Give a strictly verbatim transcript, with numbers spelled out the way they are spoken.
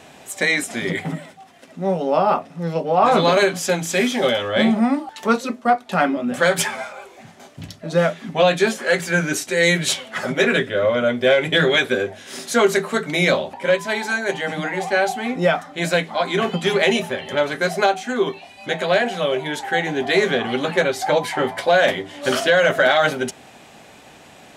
It's tasty. There's a lot. There's a lot There's of a lot it. of sensation going on, right? Mm-hmm. What's the prep time on this? Prep time? Is that... Well, I just exited the stage a minute ago, and I'm down here with it. So it's a quick meal. Can I tell you something that Jeremy Woodard used to ask me? Yeah. He's like, oh, you don't do anything. And I was like, that's not true. Michelangelo, when he was creating the David, would look at a sculpture of clay and stare at it for hours at the time.